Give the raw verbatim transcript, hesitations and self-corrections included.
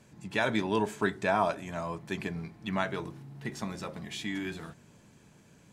you got to be a little freaked out, you know, thinking you might be able to pick some of these up in your shoes or